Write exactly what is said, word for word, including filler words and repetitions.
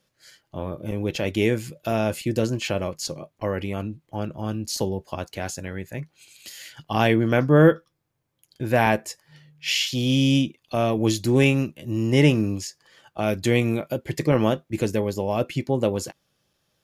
uh, in which I gave a few dozen shoutouts already on, on, on solo podcasts and everything. I remember that she uh, was doing knittings uh, during a particular month because there was a lot of people that was